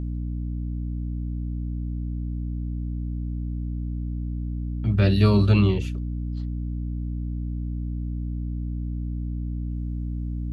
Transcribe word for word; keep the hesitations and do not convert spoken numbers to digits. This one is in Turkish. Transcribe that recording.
Belli oldu niye şu.